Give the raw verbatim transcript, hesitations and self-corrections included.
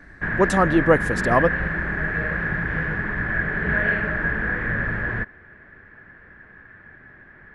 What time do you breakfast, Albert?